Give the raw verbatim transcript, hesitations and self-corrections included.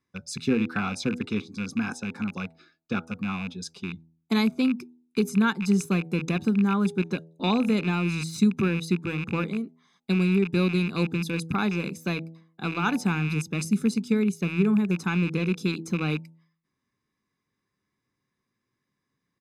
security crowd, certifications, as Matt said, kind of like depth of knowledge is key. And I think it's not just like the depth of knowledge, but the all of that knowledge is super, super important. And when you're building open source projects, like a lot of times, especially for security stuff, you don't have the time to dedicate to like